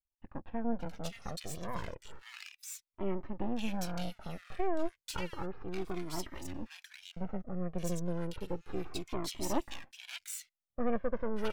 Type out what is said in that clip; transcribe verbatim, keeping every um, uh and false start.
to control different parts of the world. And today we are on part two of our series on migraines. This is when we're getting more into the juicy therapeutics. We're going to focus on what